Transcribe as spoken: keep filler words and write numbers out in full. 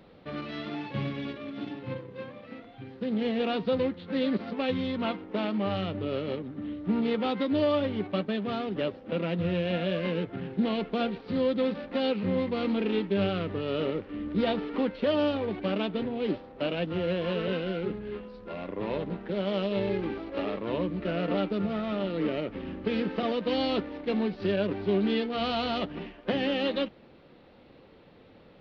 С неразлучным своим автоматом ни в одной побывал я стране, но повсюду скажу вам, ребята, я скучал по родной стороне. Сторонка, сторонка родная, ты солдатскому сердцу мила, эх,